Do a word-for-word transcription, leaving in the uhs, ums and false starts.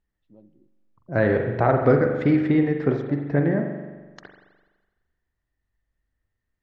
مش بجري. ايوه، انت عارف بقى في في نيد فور سبيد تانية.